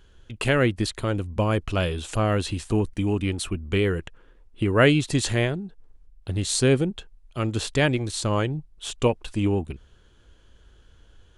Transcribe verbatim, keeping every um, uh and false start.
He carried this kind of byplay as far as he thought the audience would bear it. He raised his hand, and his servant, understanding the sign, stopped the organ.